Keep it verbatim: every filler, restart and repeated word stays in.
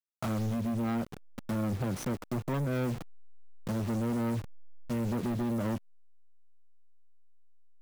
Um, you do not um, have sex with one of uh, the little things that they do in the